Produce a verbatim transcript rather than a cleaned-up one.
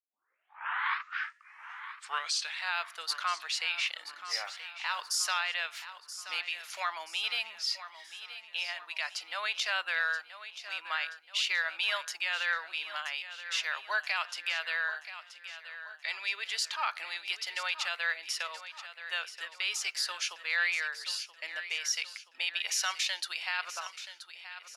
For us to have those conversations yeah. outside of maybe formal meetings, and we got to know each other. We might share a meal together. We might share a workout together, and we would just talk, and we would get to know each other. And so the the basic social barriers and the basic maybe assumptions we have about